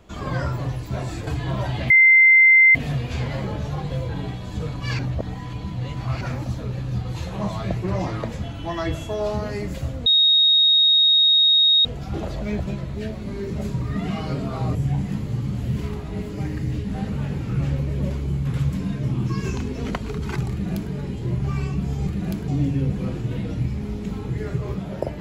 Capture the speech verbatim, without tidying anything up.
one oh five.